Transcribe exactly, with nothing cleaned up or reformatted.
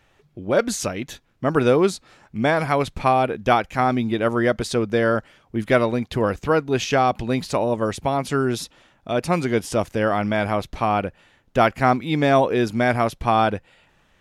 website. Remember those? madhouse pod dot com. You can get every episode there. We've got a link to our Threadless shop, links to all of our sponsors, uh, tons of good stuff there on madhouse pod dot com. Email is madhousepod